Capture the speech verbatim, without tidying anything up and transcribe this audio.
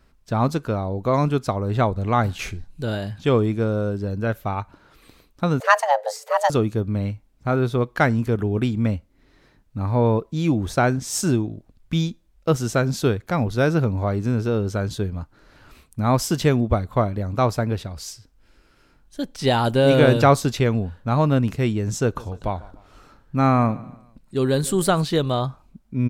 讲到这个啊，我刚刚就找了一下我的 LINE 群，对，就有一个人在发，他的他这个不是，他这有一个妹，他就说干一个萝莉妹，然后一五三四五 B 二十三岁，干我实在是很怀疑真的是二十三岁嘛，然后四千五百块两到三个小时，是假的，一个人交四千五，然后呢你可以颜色口报，那有人数上限吗？嗯，